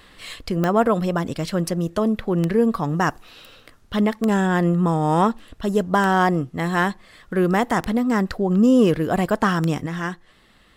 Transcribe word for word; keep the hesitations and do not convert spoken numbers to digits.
ถึงแม้ว่าโรงพยาบาลเอกชนจะมีต้นทุนเรื่องของแบบพนักงานหมอพยาบาลนะคะหรือแม้แต่พนักงานทวงหนี้หรืออะไรก็ตามเนี่ยนะคะ